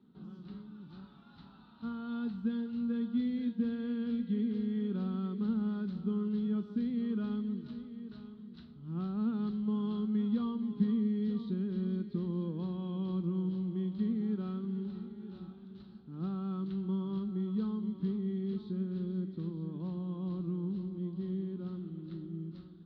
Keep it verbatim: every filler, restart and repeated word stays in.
از زندگی دلگیرم، از دنیا سیرم، اما میام پیش تو آروم میگیرم، اما میام پیش تو